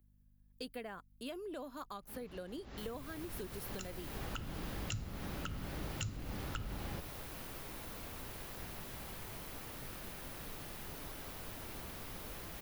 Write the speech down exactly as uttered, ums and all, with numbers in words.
ఇక్కడ ఎమ్ లోహ ఆక్సైడ్లోని లోహాన్ని సూచిస్తున్నది.